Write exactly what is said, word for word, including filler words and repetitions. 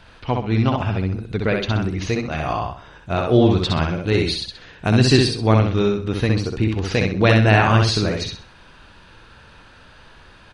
probably not having the great time that you think they are, uh, all the time at least. And this is one of the, the things that people think when they're isolated.